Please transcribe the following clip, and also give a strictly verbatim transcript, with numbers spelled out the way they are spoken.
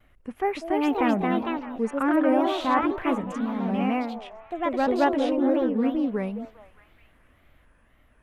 The first thing I found out was Armadale's shabby presents in my marriage, the rubbishing little ruby ring.